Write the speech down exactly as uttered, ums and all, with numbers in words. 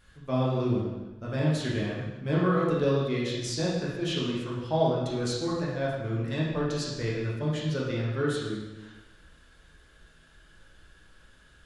Van Leeuwen, of Amsterdam, member of the delegation sent officially from Holland to escort the Half Moon and participate in the functions of the anniversary.